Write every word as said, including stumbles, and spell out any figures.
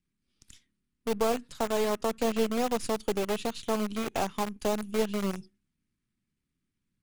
Newbold travaille en tant qu'ingénieur au centre de recherche Langley à Hampton, Virginie.